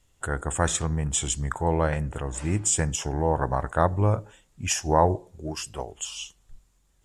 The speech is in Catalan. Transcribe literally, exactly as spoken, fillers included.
que, que fàcilment s'esmicola entre els dits sense olor remarcable i suau gust dolç.